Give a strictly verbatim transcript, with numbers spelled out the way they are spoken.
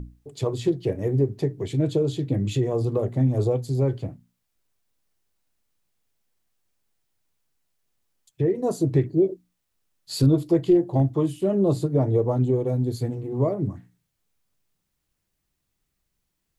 çalışırken, evde tek başına çalışırken, bir şey hazırlarken, yazar çizerken. Şey nasıl peki? Sınıftaki kompozisyon nasıl? Yani yabancı öğrenci senin gibi var mı?